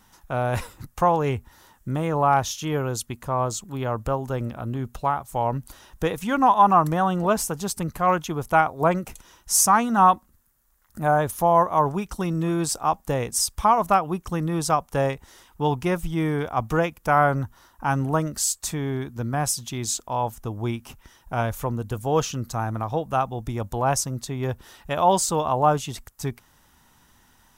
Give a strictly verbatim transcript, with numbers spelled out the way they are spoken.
uh, probably May last year, is because we are building a new platform. But if you're not on our mailing list, I just encourage you with that link, sign up uh, for our weekly news updates. Part of that weekly news update will give you a breakdown and links to the messages of the week uh, from the devotion time, and I hope that will be a blessing to you. It also allows you to